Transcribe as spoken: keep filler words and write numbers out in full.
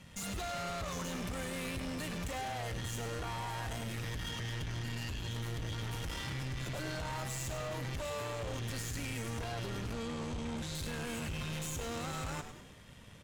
Explode and bring the dead to life. A life so bold to see revolution. So